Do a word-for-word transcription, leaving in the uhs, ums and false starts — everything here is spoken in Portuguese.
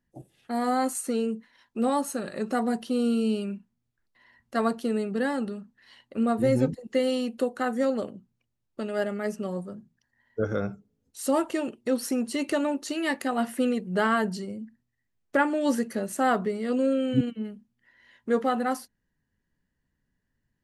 Ah, sim. Nossa, eu tava aqui, tava aqui lembrando. Uma vez eu Uhum. tentei tocar violão, quando eu era mais nova. Aham. Só que eu, eu senti que eu não tinha aquela afinidade pra música, sabe? Eu não. Meu padrasto